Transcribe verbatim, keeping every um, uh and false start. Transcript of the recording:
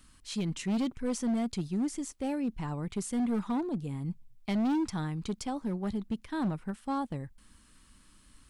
She entreated Percinet to use his fairy power to send her home again, and meantime to tell her what had become of her father.